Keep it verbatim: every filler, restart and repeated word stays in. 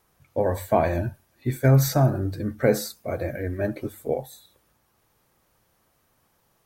Or of fire, he fell silent, impressed by their elemental force.